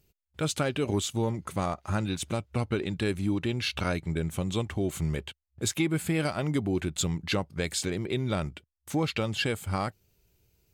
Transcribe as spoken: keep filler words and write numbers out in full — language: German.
Das teilte Russwurm qua Handelsblatt-Doppelinterview den Streikenden von Sonthofen mit. Es gebe faire Angebote zum Jobwechsel im Inland. Vorstandschef Haag